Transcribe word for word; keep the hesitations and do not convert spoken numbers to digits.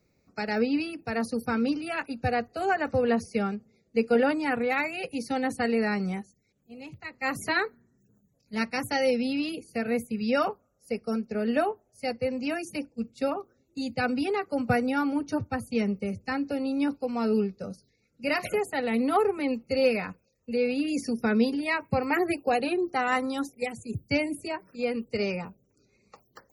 para Vivi, para su familia y para toda la población de Colonia Arriague y zonas aledañas. En esta casa, la casa de Vivi, se recibió, se controló, se atendió y se escuchó y también acompañó a muchos pacientes, tanto niños como adultos. Gracias a la enorme entrega de Vivi y su familia por más de cuarenta años de asistencia y entrega.